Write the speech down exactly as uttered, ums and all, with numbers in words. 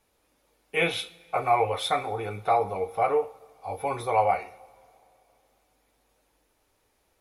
És en el vessant oriental del Faro, al fons de la vall.